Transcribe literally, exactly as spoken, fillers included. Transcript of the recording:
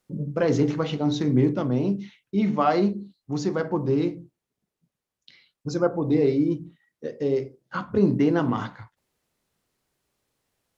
um presente que vai chegar no seu e-mail também, e vai, você vai poder, você vai poder aí, é, é, aprender na marca.